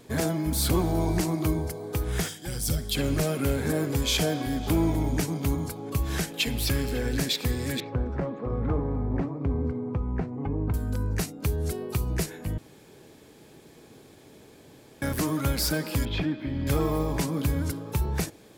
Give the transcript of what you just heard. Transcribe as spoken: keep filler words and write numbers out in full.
Hem sonu yazak kenara hem şeli bunu kimse beleş ki var onu. Ne vurarsak içi bir yolu